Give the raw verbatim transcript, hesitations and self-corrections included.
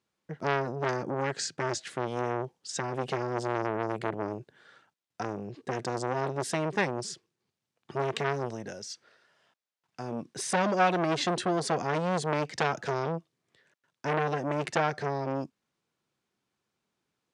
uh, that works best for you. SavvyCal is another really good one um, that does a lot of the same things that Calendly does. Um, some automation tools, so I use Make dot com. I know that Make dot com